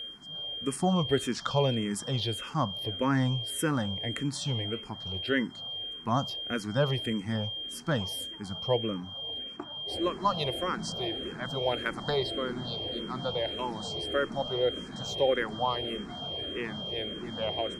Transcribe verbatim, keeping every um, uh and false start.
The former British colony is Asia's hub for buying, selling and consuming the popular drink. But, as with everything here, space is a problem. It's not, not in France. They, everyone has a basement in, in, under their house. It's very popular to store their wine in, in, in, in their house.